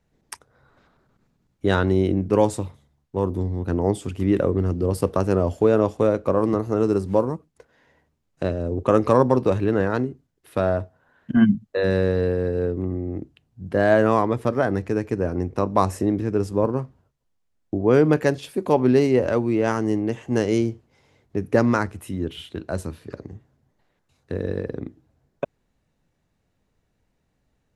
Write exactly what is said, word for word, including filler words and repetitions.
يعني الدراسة برضو كان عنصر كبير قوي منها الدراسة بتاعتي انا واخويا انا واخويا قررنا ان احنا ندرس بره. آه وكان قرار برضو اهلنا يعني. ف مم. آم، ده نوعا ما فرقنا كده كده يعني انت اربع سنين بتدرس بره، وما كانش في قابلية قوي يعني ان احنا ايه نتجمع كتير للأسف يعني. آم،